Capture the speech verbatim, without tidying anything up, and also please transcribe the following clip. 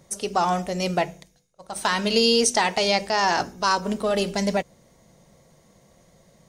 కి బాగుంటుంది. బట్ ఒక ఫ్యామిలీ స్టార్ట్ అయ్యాక బాబుని కూడా ఇబ్బంది పెట్ట